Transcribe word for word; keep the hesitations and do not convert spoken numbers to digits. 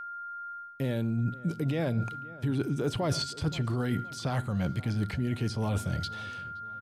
And again, here's, that's why it's such a great sacrament, because it communicates a lot of things.